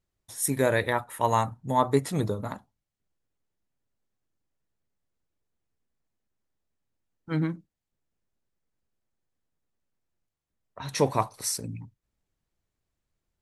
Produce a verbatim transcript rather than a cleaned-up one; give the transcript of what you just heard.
Sigara yak falan muhabbeti mi döner? Hı hı. Ah, çok haklısın ya.